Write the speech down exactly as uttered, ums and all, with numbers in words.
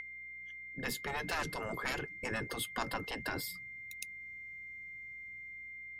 Despídete de tu mujer y de tus patatitas.